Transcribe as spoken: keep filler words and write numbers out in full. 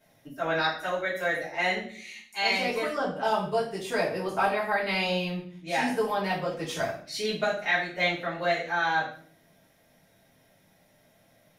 So in October towards the end. And, and Shaquilla um, booked the trip. It was under her name. Yeah. She's the one that booked the trip. She booked everything from what uh,